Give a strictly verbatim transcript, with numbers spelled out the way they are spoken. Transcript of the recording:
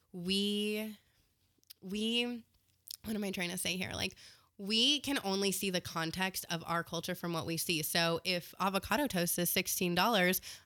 we, we, what am I trying to say here? Like, we can only see the context of our culture from what we see. So if avocado toast is sixteen dollars,